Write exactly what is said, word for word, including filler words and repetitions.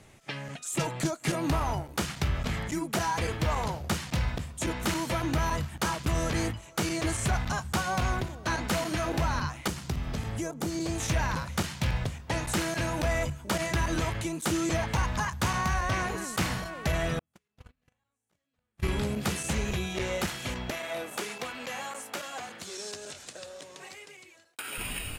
So come on, you got it wrong. To prove I'm right, I put it in a song. I don't know why you're being shy and turn away when I look into your eyes. Everyone can see it, everyone else but you.